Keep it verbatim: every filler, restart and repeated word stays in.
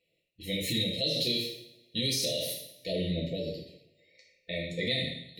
If you want to feel more positive, you yourself got to be more positive. And again,